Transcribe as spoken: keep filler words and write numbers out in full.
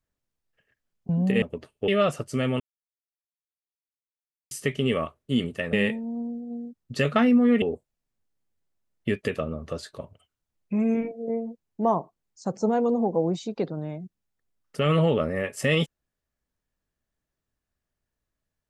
うで、ん。ことにはさつまいもの質的にはいいみたいえで、ー、じゃがいもよりも言ってたな、確か。えー、まあ、さつまいもの方が美味しいけどね。さつまいもの方がね、繊維